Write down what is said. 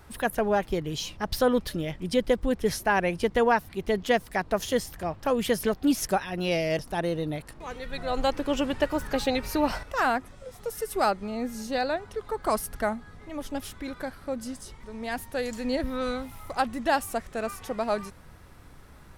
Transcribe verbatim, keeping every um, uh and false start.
Co była kiedyś. Absolutnie. Gdzie te płyty stare, gdzie te ławki, te drzewka, to wszystko. To już jest lotnisko, a nie stary rynek. Ładnie wygląda, tylko żeby ta kostka się nie psuła. Tak, jest dosyć ładnie. Jest zieleń, tylko kostka. Nie można w szpilkach chodzić. Do miasta jedynie w, w adidasach teraz trzeba chodzić.